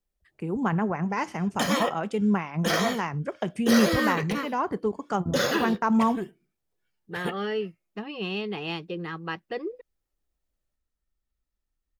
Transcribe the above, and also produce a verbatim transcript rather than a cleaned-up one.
Kiểu mà nó quảng bá sản phẩm nó ở trên mạng rồi nó làm rất là chuyên nghiệp các bạn, mấy cái đó thì tôi có cần phải quan tâm không? Bà ơi, nói nghe nè, chừng nào bà tính